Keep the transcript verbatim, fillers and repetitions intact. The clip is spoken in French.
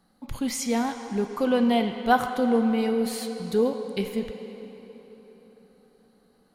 Prussien, le colonel Bartholomeus d'O est fait